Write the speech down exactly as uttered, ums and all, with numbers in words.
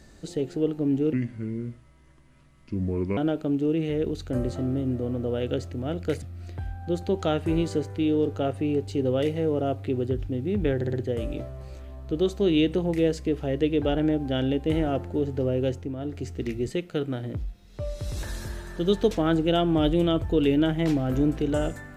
Sexual कमजोरी है जो मर्दाना कमजोरी है उस कंडीशन में इन दोनों दवाई का इस्तेमाल कर। दोस्तों काफ़ी ही सस्ती और काफ़ी अच्छी दवाई है और आपके बजट में भी बैठ जाएगी। तो दोस्तों ये तो हो गया इसके फ़ायदे के बारे में। अब जान लेते हैं आपको इस दवाई का इस्तेमाल किस तरीके से करना है। तो दोस्तों पाँच ग्राम माजून आपको लेना है। माजून तिला